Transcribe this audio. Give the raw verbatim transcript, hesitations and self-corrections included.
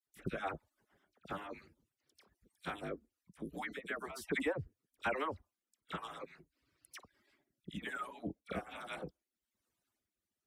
for that. Um, uh, we may never host it again. I don't know. Um, you know, uh,